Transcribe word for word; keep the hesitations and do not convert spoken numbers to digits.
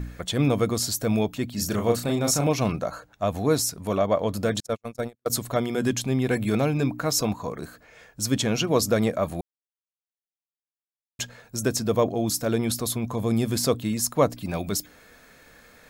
nowego systemu opieki zdrowotnej na samorządach. A W S wolała oddać zarządzanie placówkami medycznymi regionalnym kasom chorych. Zwyciężyło zdanie A W S. Zdecydował o ustaleniu stosunkowo niewysokiej składki na ubezpieczenie.